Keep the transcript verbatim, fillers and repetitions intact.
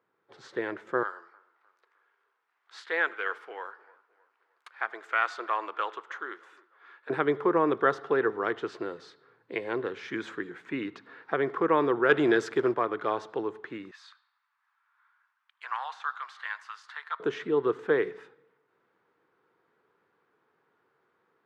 to stand firm. Stand, therefore, having fastened on the belt of truth, and having put on the breastplate of righteousness, and, as shoes for your feet, having put on the readiness given by the gospel of peace. In all circumstances, take up the shield of faith,